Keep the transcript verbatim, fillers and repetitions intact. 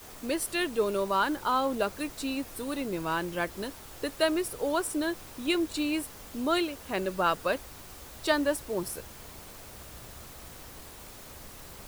Mister Donovan آو لۄکٕٹۍ چیز ژوٗرِ نِوان رٹنہٕ تہٕ تٔمِس اوس نہٕ یم چیز مٔلۍ ہینہٕ باپت چندس پونٛسہٕ۔